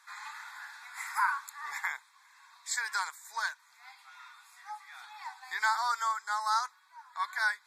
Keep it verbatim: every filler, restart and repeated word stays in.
Should have done a flip. You're not, oh no, not allowed? Okay.